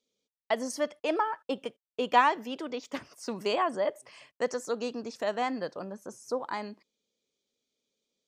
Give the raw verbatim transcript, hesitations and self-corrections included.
Also es wird immer, e- egal wie du dich dann zu Wehr setzt, wird es so gegen dich verwendet. Und es ist so ein